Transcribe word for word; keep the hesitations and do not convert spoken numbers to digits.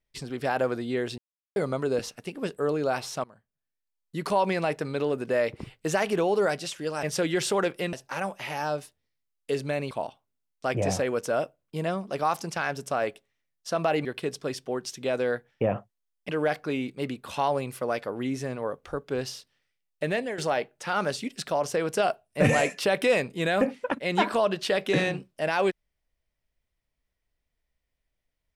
we've had over the years. And I remember this. I think it was early last summer. You called me in like the middle of the day. As I get older, I just realized. And so you're sort of in, I don't have as many call, like yeah. to say what's up, you know? Like oftentimes it's like somebody, your kids play sports together. Yeah. Indirectly maybe calling for like a reason or a purpose. And then there's like, Thomas, you just called to say what's up and like check in, you know? And you called to check in and I was